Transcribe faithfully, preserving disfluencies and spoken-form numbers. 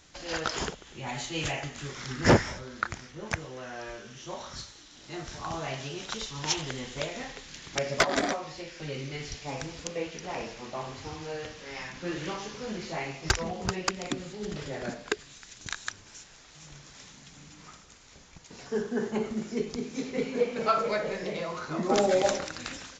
Ja, de Slee werd natuurlijk heel, heel veel uh, bezocht. En voor allerlei dingetjes, van heinde en verder. Maar ik heb ook al gezegd van ja, die mensen krijgen niet een beetje blijven. Want anders dan uh, ja. kunnen ze nog zo kundig zijn. Ik moet toch ook een beetje lekker de boel vertellen. Dat wordt een heel grappig.